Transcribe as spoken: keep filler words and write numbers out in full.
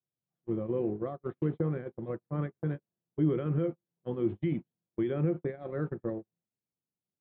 with a little rocker switch on it, had some electronics in it. We would unhook on those Jeeps. We'd unhook the idle air control,